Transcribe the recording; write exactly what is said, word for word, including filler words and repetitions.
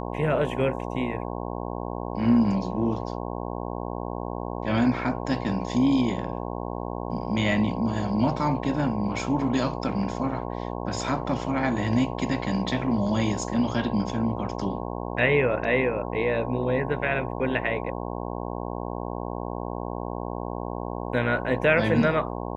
فيها اشجار كتير. امم مظبوط. كمان حتى كان في يعني م- مطعم كده مشهور وليه اكتر من فرع، بس حتى الفرع اللي هناك كده كان شكله مميز كأنه خارج من فيلم كرتون. ايوه ايوه، هي مميزه فعلا في كل حاجه. انا تعرف طيب. ان انا